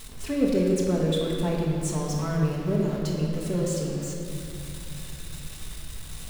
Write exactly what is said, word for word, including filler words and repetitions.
Three of David's brothers were fighting in Saul's army and went out to meet the Philistines.